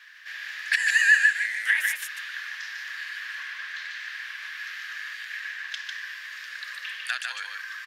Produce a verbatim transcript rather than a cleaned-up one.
Na toll.